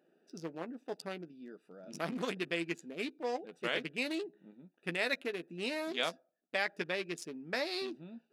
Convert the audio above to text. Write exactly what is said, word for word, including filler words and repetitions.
This is a wonderful time of the year for us. I'm going to Vegas in April That's at right. the beginning, mm-hmm. Connecticut at the end, yep. back to Vegas in May. Mm-hmm.